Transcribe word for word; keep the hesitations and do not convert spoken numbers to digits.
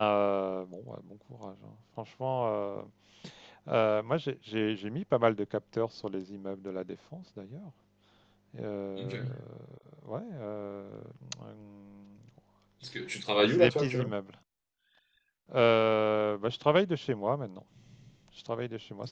Euh, bon, ouais, bon courage, hein. Franchement, euh, euh, moi j'ai j'ai- j'ai mis pas mal de capteurs sur les immeubles de la Défense d'ailleurs. Ok. Euh, ouais, euh, hum, Parce que tu travailles où c'est là, des toi, petits actuellement? immeubles. Euh, bah, je travaille de chez moi maintenant. Je travaille de chez moi.